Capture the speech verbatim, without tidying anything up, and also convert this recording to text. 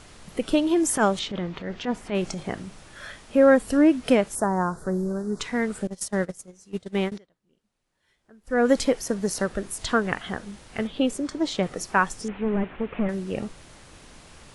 If the king himself should enter, just say to him, 'Here are three gifts I offer you in return for the services you demanded of me,' and throw the tips of the serpent's tongue at him, and hasten to the ship as fast as your legs will carry you."